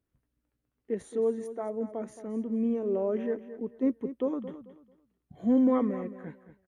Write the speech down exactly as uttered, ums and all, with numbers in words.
Pessoas estavam passando minha loja o tempo todo, rumo a Meca.